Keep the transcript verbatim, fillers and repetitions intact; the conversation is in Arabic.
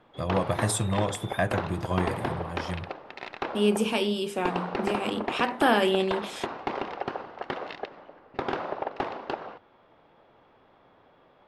فهو بحس ان هو اسلوب حياتك بيتغير يعني مع الجيم. هي دي حقيقي فعلا، دي حقيقي حتى يعني.